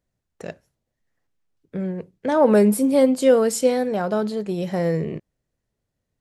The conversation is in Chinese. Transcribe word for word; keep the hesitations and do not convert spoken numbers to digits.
对，嗯，那我们今天就先聊到这里，很